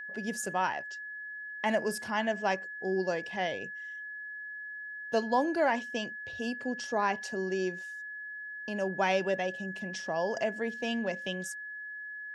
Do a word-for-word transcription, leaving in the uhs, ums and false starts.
but you've survived. And it was kind of like all okay. The longer I think people try to live in a way where they can control everything, where things